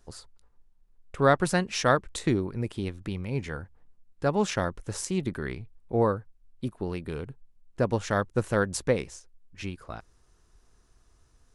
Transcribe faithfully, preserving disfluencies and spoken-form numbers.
To represent sharp two in the key of B major, double sharp the C degree, or, equally good, double sharp the third space, G clef.